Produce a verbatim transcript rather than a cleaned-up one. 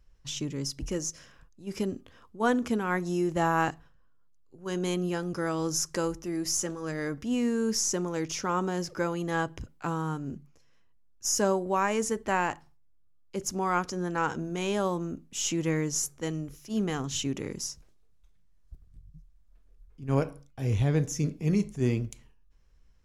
shooters, because you can, one can argue that women, young girls go through similar abuse, similar traumas growing up. Um, so why is it that it's more often than not male shooters than female shooters? You know what? I haven't seen anything